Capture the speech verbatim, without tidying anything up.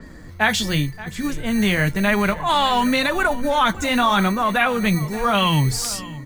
Actually, if he was in there, then I would have... Oh, man, I would have walked in on him. Oh, that would have been gross.